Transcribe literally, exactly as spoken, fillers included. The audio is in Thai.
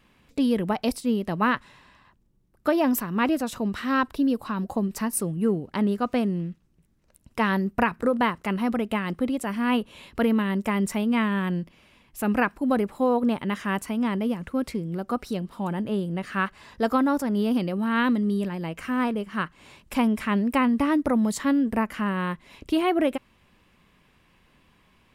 ดี หรือว่า เอช ดี แต่ว่าก็ยังสามารถที่จะชมภาพที่มีความคมชัดสูงอยู่อันนี้ก็เป็นการปรับรูปแบบการให้บริการเพื่อที่จะให้ปริมาณการใช้งานสำหรับผู้บริโภคเนี่ยนะคะใช้งานได้อย่างทั่วถึงแล้วก็เพียงพอนั่นเองนะคะแล้วก็นอกจากนี้เห็นได้ว่ามันมีหลายๆค่ายเลยค่ะแข่งขันกันด้านโปรโมชั่นราคาที่ให้บริการ